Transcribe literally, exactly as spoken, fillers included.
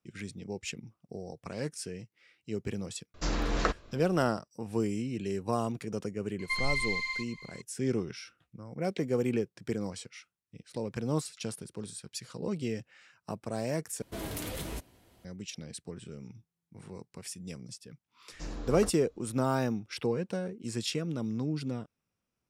и в жизни в общем о проекции и о переносе. Наверное, вы или вам когда-то говорили фразу «ты проецируешь», но вряд ли говорили «ты переносишь». И слово «перенос» часто используется в психологии, а проекция мы обычно используем в повседневности. Давайте узнаем, что это и зачем нам нужно